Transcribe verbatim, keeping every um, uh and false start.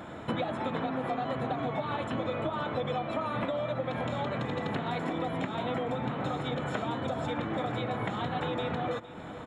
우리 아직도 내가 벗어났네 대답해 why 침묵은 꽉 baby don't cry 노래 보면서 너는 그는 sky to the sky 내 몸은 안 떨어지는 트럭 끝없이 미끄러지는 사이 난 이미 너를